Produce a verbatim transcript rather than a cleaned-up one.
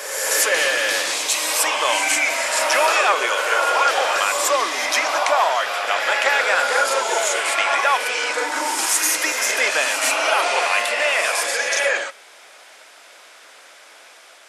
Six. Simons. Johnny Elliott. Michael Mazzoli. Jim Clark. Doug McKagan. Billy Duffy. Steve Stevens. Nikolai Kines.